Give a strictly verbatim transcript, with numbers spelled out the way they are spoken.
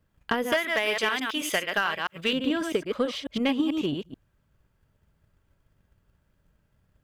Azerbaijan की सरकार video से खुश नहीं थी।